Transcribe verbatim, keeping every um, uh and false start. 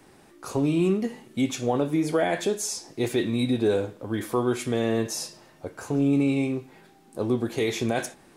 cleaned each one of these ratchets if it needed a, a refurbishment, a cleaning, a lubrication. That's